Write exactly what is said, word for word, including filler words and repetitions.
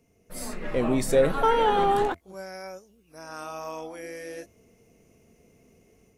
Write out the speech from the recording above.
And we say, ah. Well, now it